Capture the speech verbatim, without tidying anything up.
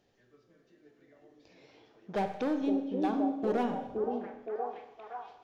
Готовим на ура!